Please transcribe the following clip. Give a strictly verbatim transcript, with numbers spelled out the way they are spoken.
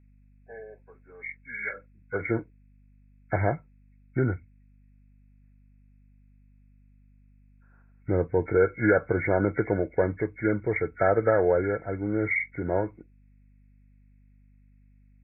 Oh, por Dios. Y eso... Ajá. Dime. No lo puedo creer. ¿Y aproximadamente como cuánto tiempo se tarda o hay algún estimado?